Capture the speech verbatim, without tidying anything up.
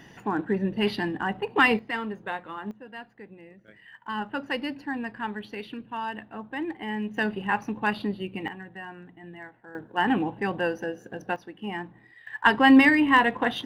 Excellent presentation. I think my sound is back on, so that's good news. Okay. Uh, folks, I did turn the conversation pod open, and so if you have some questions, you can enter them in there for Glenn, and we'll field those as, as best we can. Uh, Glenn, Mary had a question